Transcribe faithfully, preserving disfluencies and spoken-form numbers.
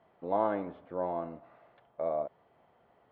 lines drawn uh,